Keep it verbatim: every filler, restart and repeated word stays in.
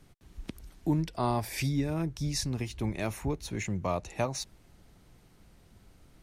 Und A vier Gießen Richtung Erfurt zwischen Bad Hersfeld